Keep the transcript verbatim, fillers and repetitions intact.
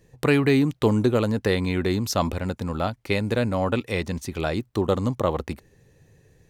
കൊപ്രയുടെയും തൊണ്ട് കളഞ്ഞ തേങ്ങയുടെയും സംഭരണത്തിനുള്ള കേന്ദ്ര നോഡൽ ഏജൻസികളായി തുടർന്നും പ്രവർത്തിക്കും.